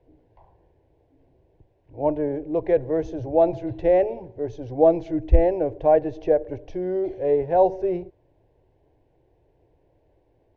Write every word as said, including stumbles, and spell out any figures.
I want to look at verses one through ten, verses one through ten of Titus chapter two, a healthy